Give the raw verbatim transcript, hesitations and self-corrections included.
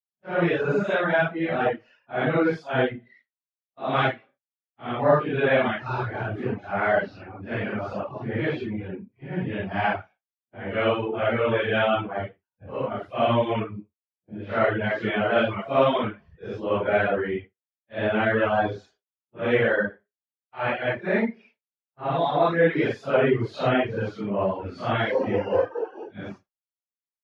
I mean, this is never happened. Like, I noticed, I, I'm like, I'm working today. I'm like, oh, God, I'm feeling tired. So I'm thinking to myself, okay, maybe I should get a, get a nap. I go, I go lay down, like, I put my phone in the charger next to me, and I realize my phone is low battery. And I realized later, I, I think I want there to be a study with scientists involved and science people. And